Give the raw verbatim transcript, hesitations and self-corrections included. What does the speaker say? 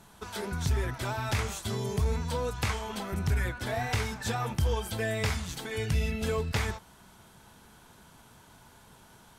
Încerca, nu știu încotro mă întreb. Pe aici am fost, de aici venim, eu cred.